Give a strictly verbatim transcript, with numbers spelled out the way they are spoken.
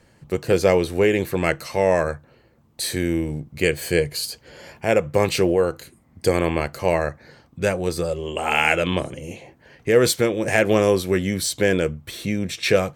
because I was waiting for my car to get fixed. I had a bunch of work done on my car. That was a lot of money. You ever spent had one of those where you spend a huge chuck